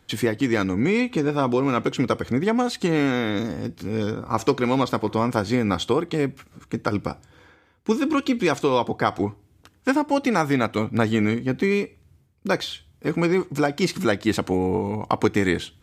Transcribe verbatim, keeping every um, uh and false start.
ψηφιακή διανομή και δεν θα μπορούμε να παίξουμε τα παιχνίδια μας και ε, αυτό κρεμόμαστε από το αν θα ζει ένα store και, και τα λοιπά. Που δεν προκύπτει αυτό από κάπου. Δεν θα πω ότι είναι αδύνατο να γίνει, γιατί εντάξει, έχουμε δει βλακίες και βλακίες από, από εταιρείες